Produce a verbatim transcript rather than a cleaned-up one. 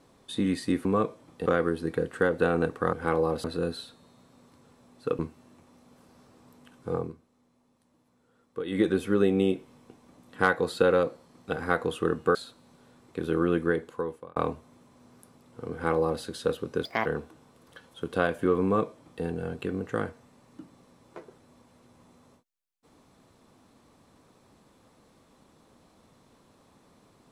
C D C from up, and fibers that got trapped down in that prop had a lot of process. So, um, but you get this really neat hackle setup. That hackle sort of bursts, gives a really great profile. Um, had a lot of success with this pattern. So tie a few of them up and uh, give them a try.